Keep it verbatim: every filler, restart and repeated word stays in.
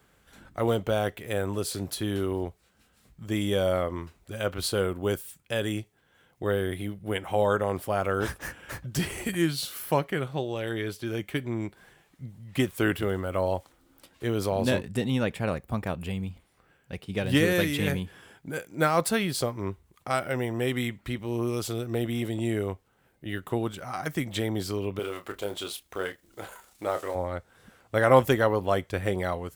I went back and listened to the um, the episode with Eddie where he went hard on Flat Earth. Dude, it is fucking hilarious, dude. They couldn't get through to him at all. It was awesome. No, didn't he like try to like punk out Jamie? Like he got into yeah, it with like yeah. Jamie. Now I'll tell you something. I, I mean, maybe people who listen, maybe even you, you're cool with, I think Jamie's a little bit of a pretentious prick. Not gonna lie. Like, I don't think I would like to hang out with